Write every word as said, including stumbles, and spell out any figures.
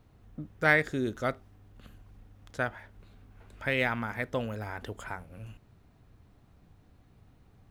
ได้คือก็จะพยายามมาให้ตรงเวลาทุกครั้ง